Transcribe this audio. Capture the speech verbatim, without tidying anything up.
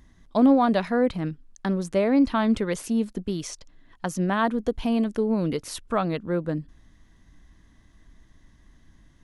Onawandah heard him, and was there in time to receive the beast, as mad with the pain of the wound it sprung at Reuben.